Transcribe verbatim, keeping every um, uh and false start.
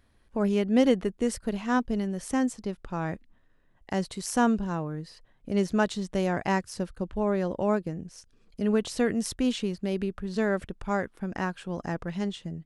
for he admitted that this could happen in the sensitive part, as to some powers, inasmuch as they are acts of corporeal organs, in which certain species may be preserved apart from actual apprehension,